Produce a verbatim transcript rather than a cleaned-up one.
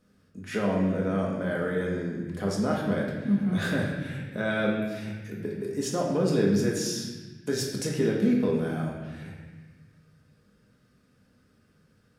John and Aunt Mary and Cousin Ahmed. Mm-hmm. um, it's not Muslims, it's this particular people now.